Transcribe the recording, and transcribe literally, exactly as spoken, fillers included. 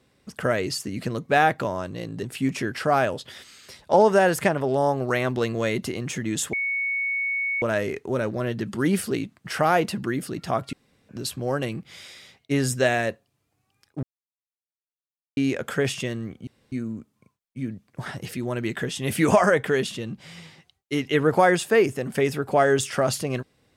with Christ that you can look back on in the future trials. All of that is kind of a long, rambling way to introduce what I what I wanted to briefly try to briefly talk to you this morning. Is that be a Christian, you you if you want to be a Christian, if you are a Christian, it, it requires faith, and faith requires trusting and